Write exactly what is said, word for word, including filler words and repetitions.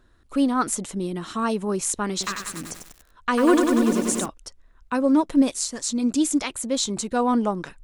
Queen answered for me in a high-voiced Spanish accent. I ordered the music stopped. I will not permit such an indecent exhibition to go on longer.